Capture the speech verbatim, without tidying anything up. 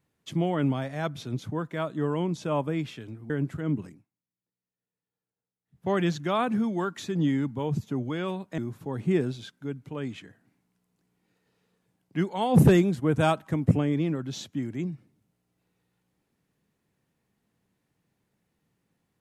Much more in my absence, work out your own salvation with fear and trembling. For it is God who works in you both to will and do for his good pleasure. Do all things without complaining or disputing,